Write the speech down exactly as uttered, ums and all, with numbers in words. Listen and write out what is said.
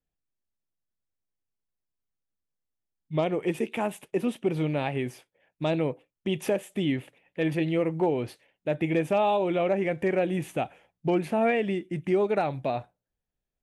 Mano, ese cast, esos personajes, mano, Pizza Steve, el señor Goss, la tigresa voladora gigante realista, Bolsa Belly y Tío Grampa.